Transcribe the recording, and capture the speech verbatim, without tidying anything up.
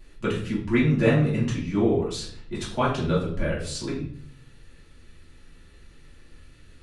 But if you bring them into yours, it's quite another pair of sleeve.